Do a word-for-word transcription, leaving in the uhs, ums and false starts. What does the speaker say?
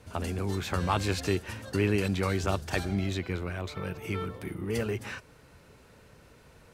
And he knows Her Majesty really enjoys that type of music as well, so it, he would be really